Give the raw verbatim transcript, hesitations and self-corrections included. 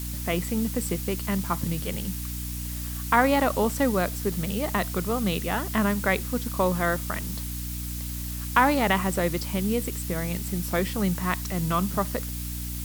facing the Pacific and Papua New Guinea. Arietta also works with me at Goodwill Media, and I'm grateful to call her a friend. Arietta has over ten years experience in social impact and non-profit